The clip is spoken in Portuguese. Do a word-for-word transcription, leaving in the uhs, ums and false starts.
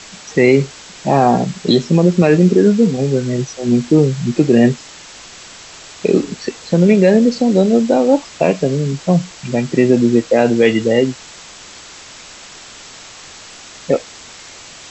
Sei. Ah, eles são uma das maiores empresas do mundo, né? Eles são muito, muito grandes. Eu, se, se eu não me engano, eles são donos da Rockstar também, não são? Da empresa do G T A, do Red Dead. Eu,